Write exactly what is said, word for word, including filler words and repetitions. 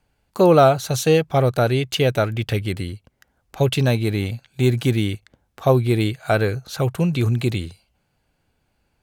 कौलआ सासे भारतारि थियेटार दिथागिरि, भावथिनागिरि, लिरगिरि, फावगिरि आरो सावथुन दिहुनगिरि।